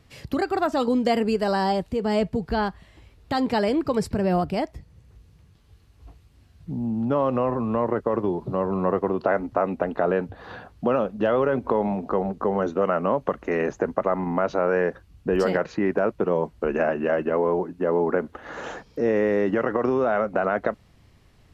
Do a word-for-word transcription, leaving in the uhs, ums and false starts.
Tu recordes algun derbi de la teva època tan calent com es preveu aquest? No, no, no recordo, no, no recordo tan, tan, tan calent. Bueno, ja veurem com, com, com es dona, no? Perquè estem parlant massa de, de Joan sí. Garcia i tal, però, però ja, ja, ja, ho, ja ho veurem. Eh, jo recordo d'anar cap